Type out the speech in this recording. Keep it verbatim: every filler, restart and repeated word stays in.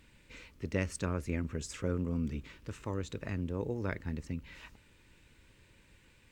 The Death Star, the Emperor's Throne Room, the, the Forest of Endor, all that kind of thing.